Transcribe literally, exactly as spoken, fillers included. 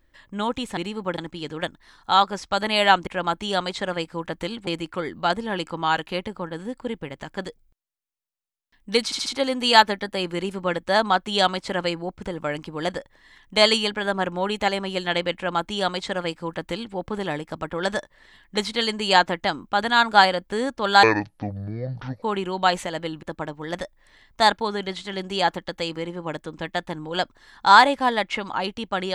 Notice விரிவுபடுத்தி அனுப்பியதுடன் August பதினேழாம் தேதி மத்திய அமைச்சரவைக் கூட்டத்தில் தேதிக்குள் பதில் அளிக்குமாறு கேட்டுக் கொண்டது குறிப்பிடத்தக்கது. டிஜிட்டல் இந்தியா திட்டத்தை விரிவுபடுத்த மத்திய அமைச்சரவை ஒப்புதல் வழங்கியுள்ளது. டெல்லியில் பிரதமர் மோடி தலைமையில் நடைபெற்ற மத்திய அமைச்சரவைக் கூட்டத்தில் ஒப்புதல் அளிக்கப்பட்டுள்ளது. டிஜிட்டல் இந்தியா திட்டம் பதினான்காயிரத்து தொள்ளாயிரத்து மூன்று கோடி ரூபாய் செலவில் வித்தப்பட உள்ளது. தற்போது டிஜிட்டல் இந்தியா திட்டத்தை விரிவுபடுத்தும் திட்டத்தின் மூலம் ஆறேகால் லட்சம் ஐடி பணி